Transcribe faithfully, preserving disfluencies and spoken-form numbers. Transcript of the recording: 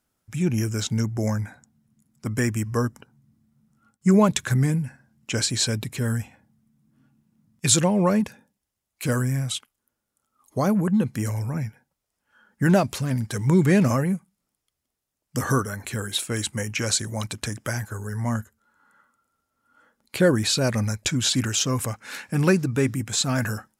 Beauty of this newborn. The baby burped. "You want to come in?" Jessie said to Carrie. "Is it all right?" Carrie asked. "Why wouldn't it be all right? You're not planning to move in, are you?" The hurt on Carrie's face made Jessie want to take back her remark. Carrie sat on a two-seater sofa and laid the baby beside her,